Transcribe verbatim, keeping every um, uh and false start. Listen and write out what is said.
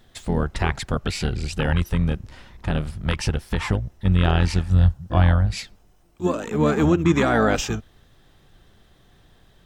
for tax purposes? Is there anything that kind of makes it official in the eyes of the I R S? Well, well it wouldn't be the I R S. It,